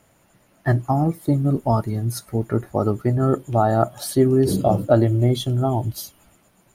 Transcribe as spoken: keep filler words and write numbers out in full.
An all-female audience voted for the winner via a series of elimination rounds.